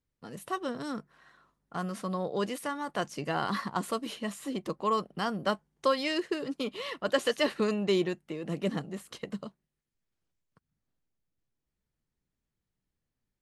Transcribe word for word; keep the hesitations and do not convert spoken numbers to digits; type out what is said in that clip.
なんです。多分、あの、そのおじさまたちが遊びやすいところなんだというふうに私たちは踏んでいるっていうだけなんですけど。